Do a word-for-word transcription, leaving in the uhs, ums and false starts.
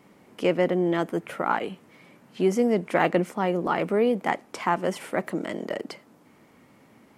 give it another try, using the Dragonfly library that Tavis recommended.